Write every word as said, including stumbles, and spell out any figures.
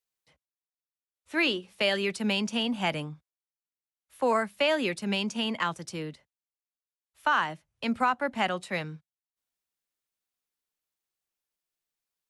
three. Failure to maintain heading. four. Failure to maintain altitude. five. Improper pedal trim.